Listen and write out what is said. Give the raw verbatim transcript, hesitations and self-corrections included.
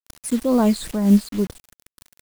civilized friends would